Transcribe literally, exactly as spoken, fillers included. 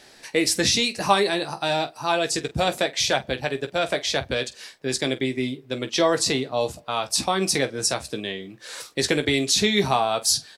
It's the sheet hi uh, highlighted the perfect shepherd, headed the perfect shepherd, that is going to be the, the majority of our time together this afternoon. It's going to be in two halves.